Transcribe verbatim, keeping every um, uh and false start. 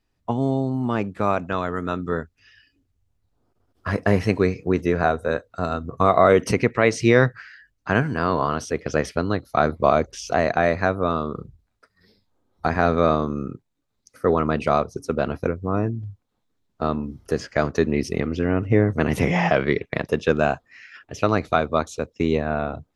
Oh my God, no, I remember. I, I think we we do have it. Um, our, our ticket price here, I don't know honestly, because I spend like five bucks. I I have um I have um for one of my jobs, it's a benefit of mine. Um, discounted museums around here, and I take heavy advantage of that. I spent like five bucks at the uh